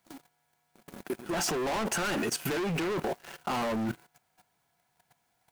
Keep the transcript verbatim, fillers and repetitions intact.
it lasts a long time. It's very durable. Um,